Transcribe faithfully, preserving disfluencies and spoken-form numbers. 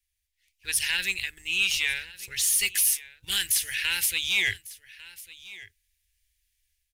He was having amnesia for six months, for half a year.